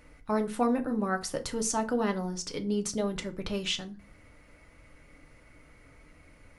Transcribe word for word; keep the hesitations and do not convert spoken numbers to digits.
Our informant remarks that to a psychoanalyst it needs no interpretation.